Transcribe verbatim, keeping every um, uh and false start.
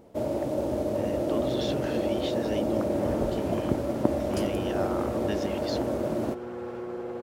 é, todos os surfistas aí do mundo que tem aí a, o desejo de surfar.